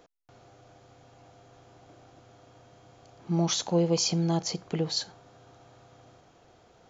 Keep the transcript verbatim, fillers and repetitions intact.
мужской восемнадцать плюс